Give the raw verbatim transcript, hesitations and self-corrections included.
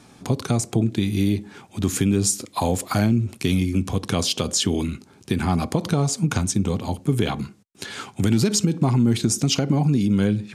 podcast punkt de und du findest auf allen gängigen Podcast-Stationen den Hana Podcast und kannst ihn dort auch bewerben. Und wenn du selbst mitmachen möchtest, dann schreib mir auch eine E-Mail.